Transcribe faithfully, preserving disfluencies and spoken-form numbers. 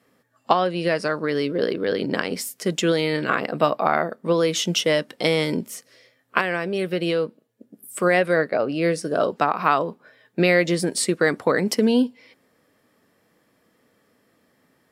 all of you guys are really, really, really nice to Julian and I about our relationship. And I don't know, I made a video forever ago, years ago, about how marriage isn't super important to me.